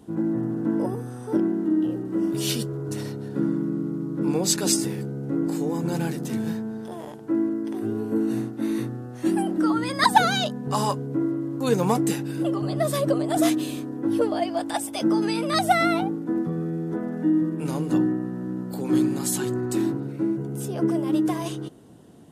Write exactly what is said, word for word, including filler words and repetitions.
ひってもしかして怖がられてる？ごめんなさい。あ、上野待って。ごめんなさいごめんなさい。弱い私でごめんなさい。なんだごめんなさいって。強くなりたい。